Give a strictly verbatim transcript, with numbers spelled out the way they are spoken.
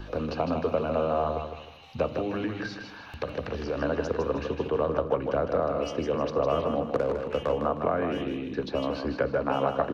pensant en tota mena de, de públics, perquè precisament aquesta programació cultural de qualitat estigui al nostre abast amb un preu raonable i sense necessitat d'anar a la cap